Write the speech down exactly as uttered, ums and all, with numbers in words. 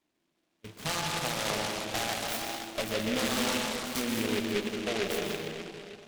The compound acts as a non-stimulated poison.